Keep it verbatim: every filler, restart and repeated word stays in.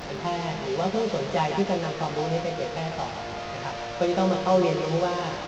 แพทย์หรือว่าผู้สนใจที่จะนำความรู้นี้ไปเผยแพร่ต่อนะครับก็จะต้องมาเข้าเรียนรู้ว่า